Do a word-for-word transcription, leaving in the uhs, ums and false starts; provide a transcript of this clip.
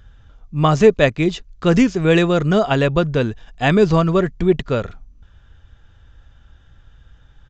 माझे पॅकेज कधीच वेळेवर न आल्याबद्दल ॲमेझॉन वर ट्विट कर